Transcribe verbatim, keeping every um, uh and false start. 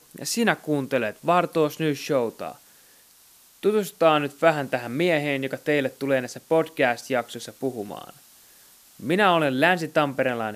ja sinä kuuntelet Vartoo's News Showta. Tutustutaan nyt vähän tähän mieheen, joka teille tulee näissä podcast-jaksoissa puhumaan. Minä olen länsi-tamperelainen